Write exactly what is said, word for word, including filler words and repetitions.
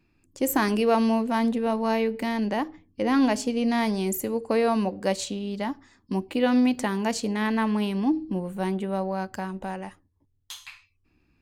Kisangibwa mu buvanjuba bwa Uganda era nga kirinaanye ensibuko y'omugga Kiyira mu kilomita nga kinaana mu emu mu buvanjuba bwa Kampala.